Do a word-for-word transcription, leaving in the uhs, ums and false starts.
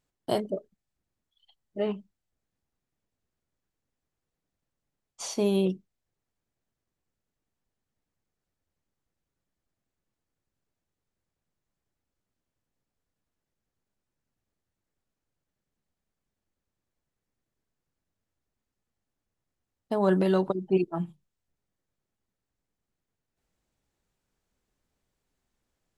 Entonces, sí, se vuelve loco el clima.